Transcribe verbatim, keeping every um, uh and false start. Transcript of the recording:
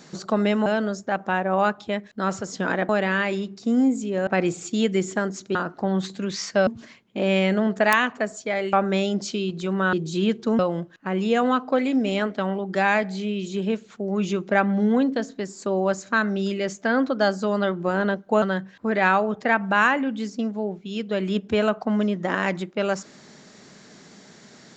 Os comemoranos da paróquia Nossa Senhora morar aí quinze anos Aparecida e Santo Espírito, a construção. É, não trata-se somente de um edito, então, ali é um acolhimento, é um lugar de, de refúgio para muitas pessoas, famílias, tanto da zona urbana quanto da rural. O trabalho desenvolvido ali pela comunidade, pelas